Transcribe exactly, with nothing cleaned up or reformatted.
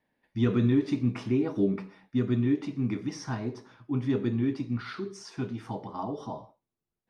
Wir benötigen Klärung, wir benötigen Gewissheit und wir benötigen Schutz für die Verbraucher.